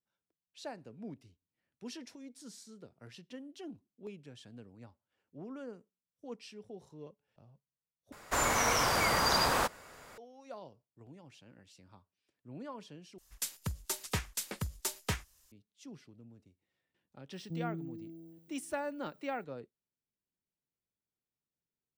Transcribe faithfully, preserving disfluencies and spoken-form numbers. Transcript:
善的目的，不是出于自私的，而是真正为着神的荣耀。无论或吃或喝，呃，都要荣耀神而行哈。荣耀神是救赎的目的啊、呃，这是第二个目的。第三呢，第二个